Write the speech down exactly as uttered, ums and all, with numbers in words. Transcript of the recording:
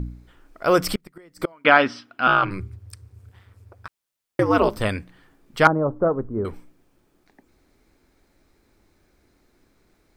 All right, let's keep the grades going, guys. Um, Littleton. Johnny, I'll start with you.